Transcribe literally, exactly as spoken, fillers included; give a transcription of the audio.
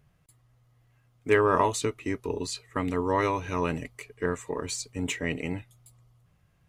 There were also pupils from the Royal Hellenic Air Force in training.